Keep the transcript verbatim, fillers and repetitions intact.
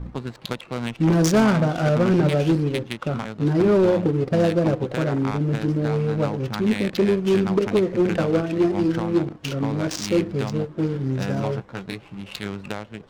Nazaala abaana babiri bokka naye owookubiri tayagala kukola mirimu gimuweebwa ekintu ekimuviiriddeko okuntawaanya ennyo nga muwa ssente ez'okwebuzaawo.